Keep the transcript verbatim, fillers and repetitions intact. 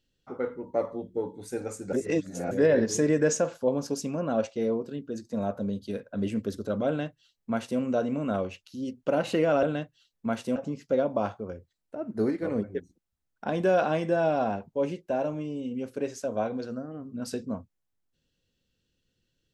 para o centro da cidade. É, é, velho, seria dessa forma se fosse em Manaus, que é outra empresa que tem lá também, que é a mesma empresa que eu trabalho, né? Mas tem uma unidade em Manaus, que para chegar lá, né? Mas tem, tem que pegar barco, velho. Tá doido que eu não ia. Ainda, ainda cogitaram me, me oferecer essa vaga, mas eu não, não aceito, não.